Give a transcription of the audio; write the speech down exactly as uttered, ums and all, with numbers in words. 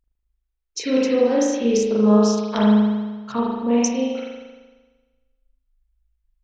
To, to us, he is the most uncompromising